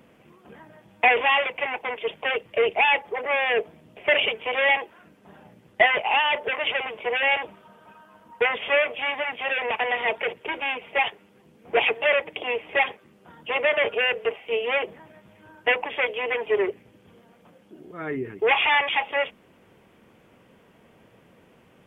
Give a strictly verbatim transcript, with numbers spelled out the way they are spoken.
ay raalli ka noqon jirtay ay aad ugu farxi jireen ay aad ugu heli jireen oo soo jiidan jiray macnaha kartidiisa waxbaradkiisa hibada ee basiiyey ay ku soo jiidan jiray waayahay waxaan xasuus